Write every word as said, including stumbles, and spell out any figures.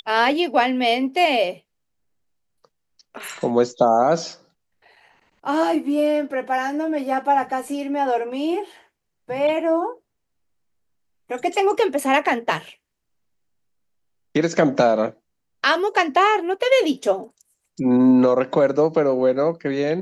Ay, igualmente. ¿Cómo estás? Ay, bien, preparándome ya para casi irme a dormir, pero creo que tengo que empezar a cantar. ¿Quieres cantar? Amo cantar, ¿no te había dicho? No recuerdo, pero bueno, qué bien.